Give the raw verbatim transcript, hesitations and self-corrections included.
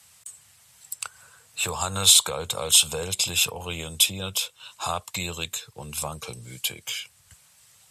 Johannes galt als weltlich orientiert, habgierig und wankelmütig.